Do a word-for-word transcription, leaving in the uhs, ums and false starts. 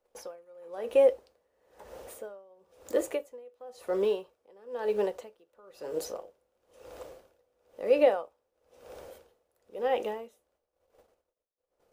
so I really like it. So this gets an A plus for me, and I'm not even a techie person, so there you go. Good night, guys.